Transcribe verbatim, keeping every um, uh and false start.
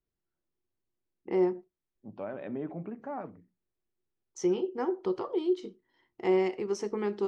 É. Então é, é meio complicado. Sim, não, totalmente. É, e você comentou